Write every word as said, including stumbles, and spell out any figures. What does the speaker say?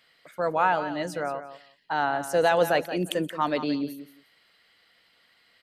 for a while in Israel. Uh, so that was like instant comedy.